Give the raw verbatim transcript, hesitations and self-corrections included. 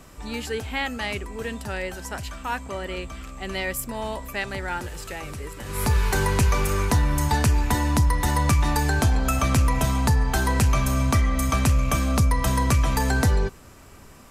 Usually handmade wooden toys of such high quality, and they're a small family-run Australian business.